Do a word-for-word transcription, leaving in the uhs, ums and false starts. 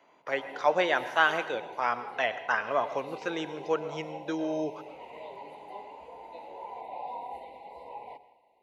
เขาพยายามสร้างให้เกิดความแตกต่างระหว่างคนมุสลิมคนฮินดู